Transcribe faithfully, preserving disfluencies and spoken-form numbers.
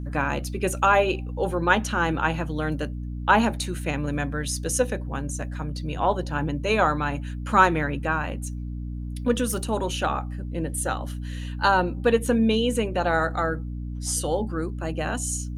guides, because I, over my time, I have learned that I have two family members, specific ones that come to me all the time, and they are my primary guides, which was a total shock in itself. Um, but it's amazing that our, our soul group, I guess,